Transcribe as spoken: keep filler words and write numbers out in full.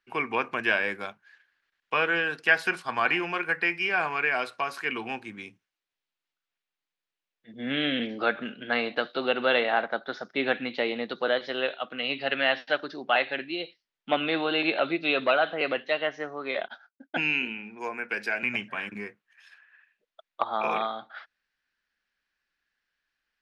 बिल्कुल, बहुत मज़ा आएगा। पर क्या सिर्फ़ हमारी उम्र घटेगी या हमारे आस-पास के लोगों की भी? हुँ, घट नहीं तब तो गड़बड़ है यार, तब तो सबकी घटनी चाहिए, नहीं तो पता चले अपने ही घर में ऐसा कुछ उपाय कर दिए, मम्मी बोलेगी अभी तो ये बड़ा था, ये बच्चा कैसे हो गया? हुँ, वो हमें पहचान ही नहीं पाएँगे। और हाँ,